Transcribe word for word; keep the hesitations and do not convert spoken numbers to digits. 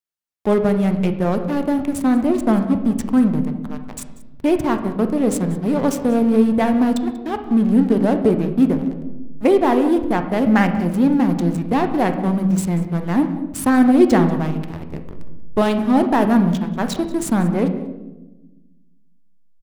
قربانیان ادعا کردند که ساندرز به آنها بیت کوین بده می‌کند. طی تحقیقات رسانه‌های استرالیایی در مجموع هفت میلیون دلار بدهی دارد. وی برای یک دفتر مرکزی مجازی در پلتفرم دیسنترالند سرمایه جمع‌آوری کرده بود. با این حال بعداً مشخص شد که ساندرز